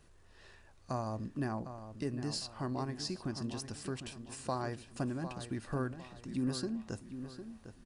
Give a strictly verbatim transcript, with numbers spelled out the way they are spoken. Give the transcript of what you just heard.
Um, now, in this harmonic sequence, in just the first five fundamentals, we've heard the unison, the